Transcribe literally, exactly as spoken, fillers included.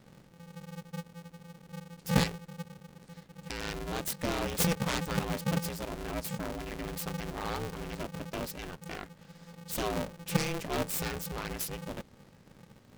Let's go. You see Python always puts these little notes for when you're doing something wrong. I'm going to go put those in up there. So change old sense minus equal to